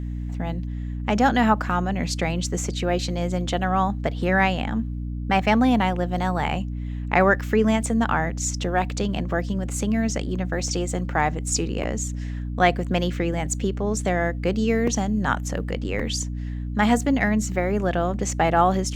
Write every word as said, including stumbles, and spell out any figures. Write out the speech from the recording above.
Catherine. I don't know how common or strange the situation is in general, but here I am. My family and I live in L A. I work freelance in the arts, directing and working with singers at universities and private studios. Like with many freelance peoples, there are good years and not so good years. My husband earns very little despite all his